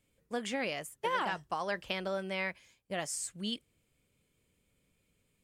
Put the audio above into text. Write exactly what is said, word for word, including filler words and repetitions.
luxurious. Yeah. You got baller candle in there. You got a sweet